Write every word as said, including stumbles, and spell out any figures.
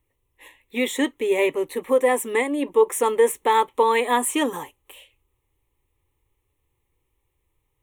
You should be able to put as many books on this bad boy as you like.